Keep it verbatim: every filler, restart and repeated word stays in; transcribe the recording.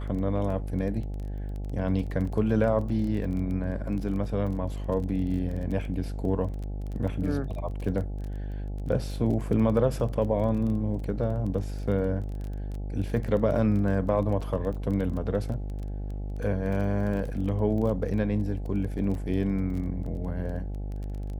ان انا العب في نادي. يعني كان كل لعبي ان انزل مثلا مع صحابي نحجز كورة، نحجز مم. ملعب كده بس. وفي المدرسة طبعا وكده. بس آه، الفكرة بقى ان بعد ما اتخرجت من المدرسة آه، اللي هو بقينا ننزل كل فين وفين و...